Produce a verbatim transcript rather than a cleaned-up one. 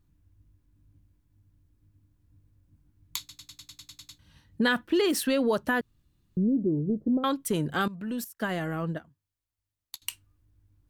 Na place where water middle with mountain and blue sky around am.